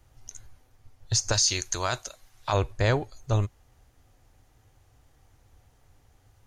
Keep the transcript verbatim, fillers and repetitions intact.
Està situat al peu del